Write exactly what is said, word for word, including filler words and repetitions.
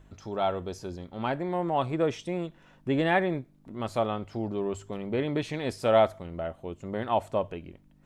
توره رو بسازین. اومدین ما ماهی داشتین دیگه، نرین مثلا تور درست کنین، برین بشین استراحت کنین برای خودتون، برین آفتاب بگیرین.